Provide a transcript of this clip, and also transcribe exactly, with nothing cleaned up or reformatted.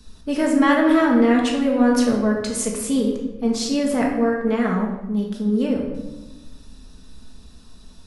Because Madam How naturally wants her work to succeed, and she is at work now, making you.